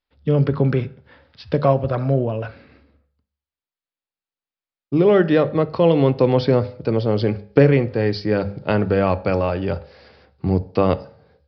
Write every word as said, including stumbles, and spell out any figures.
jompikumpi sitten kaupata muualle. Lillard ja McCollum on tommosia, mitä mä sanoisin, perinteisiä N B A-pelaajia, mutta